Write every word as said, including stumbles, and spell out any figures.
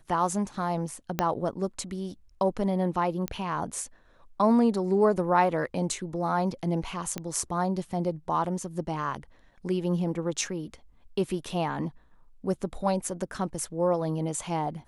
thousand times about what looked to be open and inviting paths, only to lure the rider into blind and impassable spine-defended bottoms of the bag, leaving him to retreat, if he can, with the points of the compass whirling in his head.